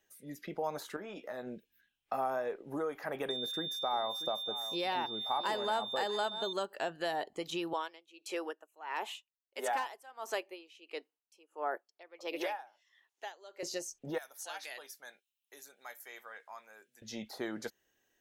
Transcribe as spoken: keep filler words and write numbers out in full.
these people on the street and uh, really kind of getting the street style street stuff that's yeah. usually popular. I love, now, I love the look of the, the G one and G two with the flash. It's yeah. kind of, it's almost like the Yashica T four. Everybody take a drink. Yeah. That look is just yeah. The flash so placement isn't my favorite on the, the G two. Just